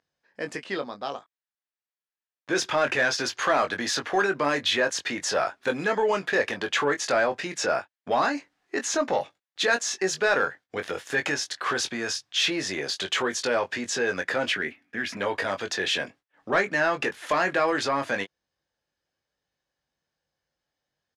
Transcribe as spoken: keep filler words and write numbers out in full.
and Tequila Mandala. This podcast is proud to be supported by Jets Pizza, the number one pick in Detroit-style pizza. Why? It's simple. Jets is better. With the thickest, crispiest, cheesiest Detroit-style pizza in the country, there's no competition. Right now, get five dollars off any